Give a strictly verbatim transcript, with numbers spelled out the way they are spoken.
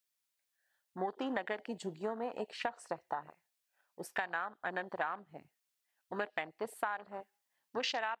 موتی نگر کی جھگیوں میں ایک شخص رہتا ہے۔ اس کا نام اننت رام ہے۔ عمر پینتیس سال ہے۔ وہ شراب